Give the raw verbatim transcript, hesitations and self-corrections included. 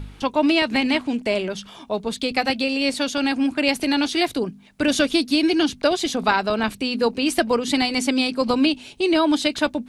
νοσοκομεία δεν έχουν τέλος, όπως και οι καταγγελίες όσων έχουν χρειαστεί να νοσηλευτούν. Προσοχή, κίνδυνος πτώσης οβάδων. Αυτή η ειδοποίηση θα μπορούσε να είναι σε μια οικοδομή, είναι όμως έξω από